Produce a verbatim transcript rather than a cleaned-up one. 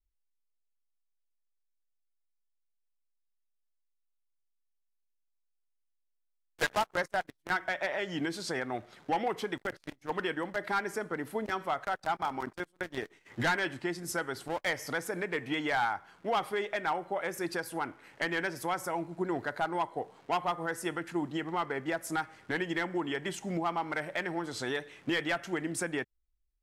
Papa Cresta eh yi ne sese no wo mo twe de kwati wo mo de de ombe kan ne sempani fu nyamfa akata ma monte so de Ghana Education Service for S rese ne dadue ya wo afei e na wokọ S H S one ene ne sese wasa onkuku ne nkaka no akọ wakọ akọ hese e betwere odin e be ma ba bia tena na ne nyina mbo ne ye de school mu ha mamre ene ho sese ye ne ye de ato anim se de